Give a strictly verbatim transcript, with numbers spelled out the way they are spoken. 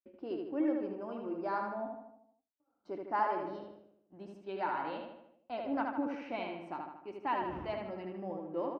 che quello che noi vogliamo cercare di, di spiegare è una coscienza che sta all'interno del mondo